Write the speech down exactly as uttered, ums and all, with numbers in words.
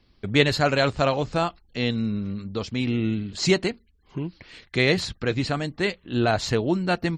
Vienes al Real Zaragoza en dos mil siete, ¿Mm? que es precisamente la segunda temporada